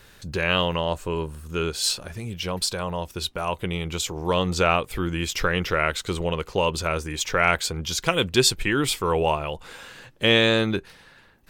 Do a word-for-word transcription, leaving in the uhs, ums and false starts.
down off of this, I think he jumps down off this balcony and just runs out through these train tracks because one of the clubs has these tracks and just kind of disappears for a while. And